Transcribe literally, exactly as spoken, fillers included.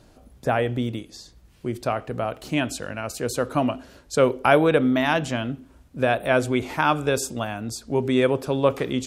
diabetes. We've talked about cancer and osteosarcoma. So I would imagine that as we have this lens, we'll be able to look at each